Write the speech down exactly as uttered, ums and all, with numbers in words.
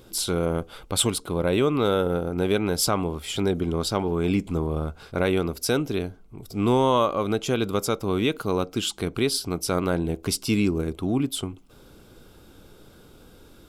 с Посольского района, наверное, самого фешенебельного, самого элитного района в центре. Но в начале двадцатого века латышская пресса национальная костерила эту улицу.